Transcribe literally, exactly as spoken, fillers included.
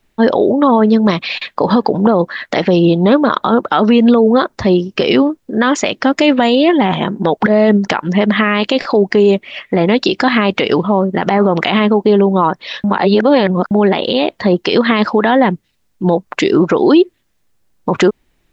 hơi uổng thôi, nhưng mà cũng hơi cũng được. Tại vì nếu mà ở ở Vin luôn á thì kiểu nó sẽ có cái vé là một đêm cộng thêm hai cái khu kia, là nó chỉ có hai triệu thôi, là bao gồm cả hai khu kia luôn rồi. Mà ở dưới bất động mua lẻ thì kiểu hai khu đó là một triệu rưỡi, một triệu